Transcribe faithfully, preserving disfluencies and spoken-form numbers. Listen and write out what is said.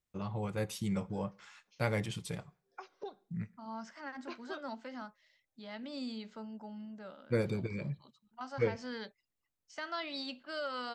然后我再替你的活，大概就是这样。嗯，哦，看来就不是那种非常严密分工的对这对对种合作，主要是还对是相当于一个